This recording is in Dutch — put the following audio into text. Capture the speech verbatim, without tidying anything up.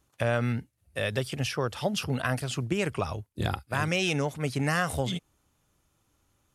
Um, uh, dat je een soort handschoen aankrijgt, een soort berenklauw. Ja, waarmee je nog met je nagels